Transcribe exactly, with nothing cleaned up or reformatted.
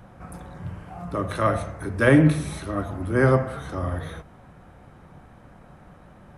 dat ik graag denk, graag ontwerp, graag